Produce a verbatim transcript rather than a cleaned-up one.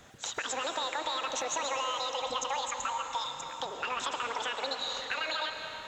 Ma sicuramente Conte ha dato soluzioni con il rientro di questi calciatori, che sono state anche, insomma, all'adolescenza saranno molto pesanti, quindi avrà magari